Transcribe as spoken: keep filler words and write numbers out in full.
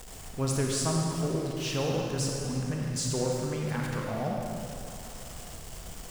Was there some cold chill of disappointment in store for me after all?